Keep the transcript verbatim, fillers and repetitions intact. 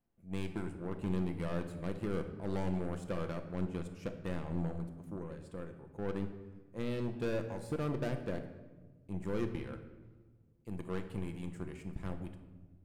neighbors working in the yards. You might hear a lawnmower start up. One just shut down moments before I started recording. And uh, I'll sit on the back deck, enjoy a beer, in the great Canadian tradition of how we